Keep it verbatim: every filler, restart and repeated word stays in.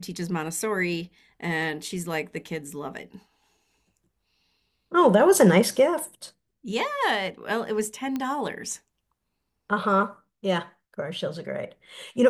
teaches Montessori, and she's like, the kids love it. Oh, that was a nice gift. Yeah, it- well, it was ten dollars. Uh-huh. Yeah, commercials are great. You know,